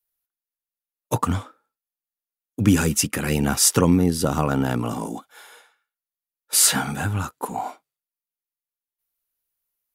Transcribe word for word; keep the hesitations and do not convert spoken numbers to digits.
Okno. Ubíhající krajina, stromy zahalené mlhou. Jsem ve vlaku.